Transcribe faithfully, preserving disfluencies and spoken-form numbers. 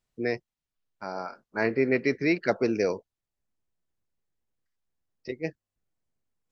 ने हाँ, nineteen eighty three Kapil Dev. ठीक है।